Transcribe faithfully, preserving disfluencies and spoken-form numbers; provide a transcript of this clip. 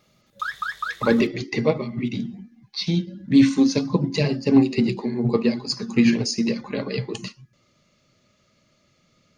Abadepite b'Ababiligi bifuza ko byajya mu itegeko nk'uko byakozwe kuri Jenoside yakorewe Abayahudi.